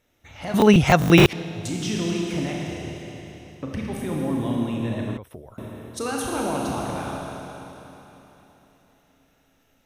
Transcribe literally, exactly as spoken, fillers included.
heavily, heavily digitally connected, but people feel more lonely than ever before. So that's what I want to talk about.